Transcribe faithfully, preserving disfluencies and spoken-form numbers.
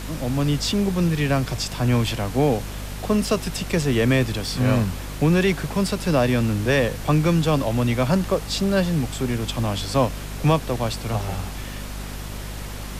어머니 친구분들이랑 같이 다녀오시라고 콘서트 티켓을 예매해드렸어요. 음. 오늘이 그 콘서트 날이었는데 방금 전 어머니가 한껏 신나신 목소리로 전화하셔서 고맙다고 하시더라고요. 아.